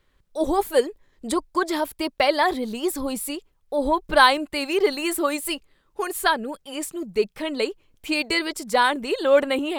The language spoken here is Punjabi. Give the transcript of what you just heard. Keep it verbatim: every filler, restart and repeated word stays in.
ਉਹ ਫ਼ਿਲਮ ਜੋ ਕੁੱਝ ਹਫ਼ਤੇ ਪਹਿਲਾਂ ਰਿਲੀਜ਼ ਹੋਈ ਸੀ, ਉਹ ਪ੍ਰਾਈਮ 'ਤੇ ਵੀ ਰਿਲੀਜ਼ ਹੋਈ ਸੀ! ਹੁਣ ਸਾਨੂੰ ਇਸ ਨੂੰ ਦੇਖਣ ਲਈ ਥੀਏਟਰ ਵਿੱਚ ਜਾਣ ਦੀ ਲੋੜ ਨਹੀਂ ਹੈ!